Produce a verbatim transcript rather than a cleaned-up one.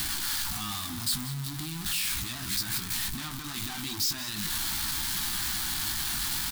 Um, That's one of the D H. Yeah, exactly. Now, but like that being said,